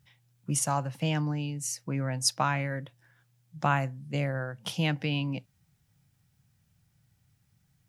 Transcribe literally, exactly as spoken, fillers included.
We saw the families. We were inspired by their camping